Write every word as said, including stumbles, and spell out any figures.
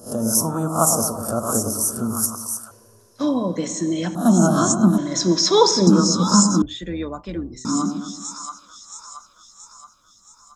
みたいな、そういうパスタとかってあったりするんですか？そうですね。やっぱりパスタもね、そのソースによってパスタの種類を分けるんですね。